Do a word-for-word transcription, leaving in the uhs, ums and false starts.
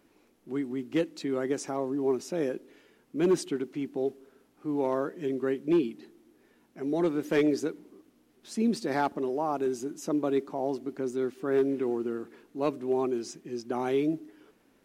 we, we get to, I guess however you want to say it, minister to people who are in great need. And one of the things that seems to happen a lot is that somebody calls because their friend or their loved one is, is dying,